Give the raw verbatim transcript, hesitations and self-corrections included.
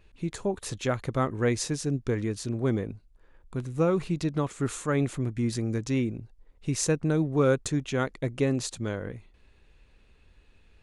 He talked to Jack about races and billiards and women, but though he did not refrain from abusing Nadine, he said no word to Jack against Mary.